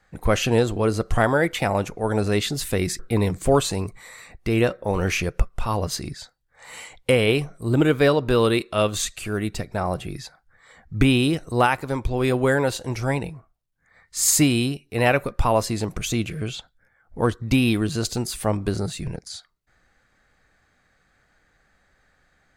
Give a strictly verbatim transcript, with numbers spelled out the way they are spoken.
The question is, what is the primary challenge organizations face in enforcing data ownership policies? A, limited availability of security technologies. B, lack of employee awareness and training. C, inadequate policies and procedures. Or D, resistance from business units.